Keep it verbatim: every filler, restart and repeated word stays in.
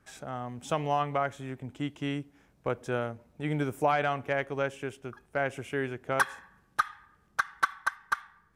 Um, some long boxes you can key key, but uh, you can do the fly down cackle. That's just a faster series of cuts.